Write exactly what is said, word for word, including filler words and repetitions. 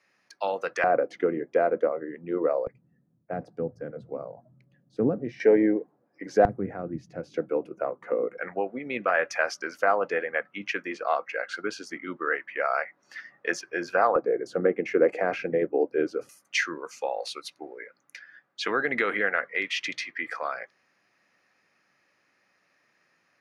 all the data to go to your Datadog or your New Relic. That's built in as well. So let me show you exactly how these tests are built without code. And what we mean by a test is validating that each of these objects, so this is the Uber A P I, is, is validated. So making sure that cache enabled is a true or false, so it's Boolean. So we're going to go here in our H T T P client.